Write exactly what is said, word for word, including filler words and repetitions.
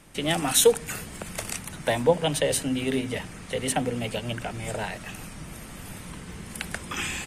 Ini masuk ke tembok dan saya sendiri ya. Jadi sambil megangin kamera ya.